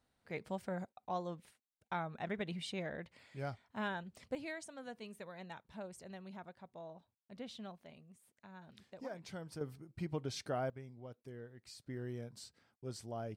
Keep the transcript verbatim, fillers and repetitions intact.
grateful for all of um, everybody who shared. Yeah. Um, but here are some of the things that were in that post. And then we have a couple additional things. Um, that yeah, were- in terms of people describing what their experience was like